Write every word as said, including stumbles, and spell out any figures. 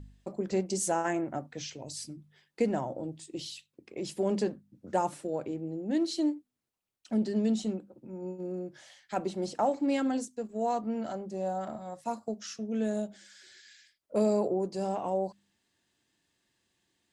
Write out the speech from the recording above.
Fakultät Design abgeschlossen. Genau, und ich, ich wohnte davor eben in München. Und in München mh, habe ich mich auch mehrmals beworben an der äh, Fachhochschule äh, oder auch